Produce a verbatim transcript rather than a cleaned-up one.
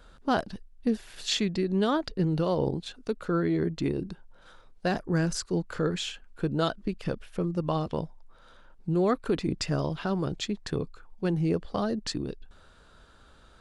But if she did not indulge, the courier did. That rascal Kirsch could not be kept from the bottle, nor could he tell how much he took when he applied to it.